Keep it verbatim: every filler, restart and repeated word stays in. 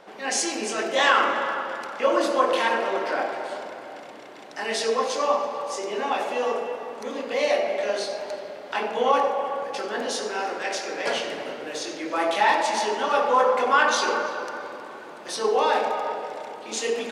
And I see him, he's like down. He always bought Caterpillar tractors. And I said, what's wrong? He said, you know, I feel really bad because I bought a tremendous amount of excavation equipment. I said, you buy cats? He said, no, I bought Komatsu. I said, why? He said, because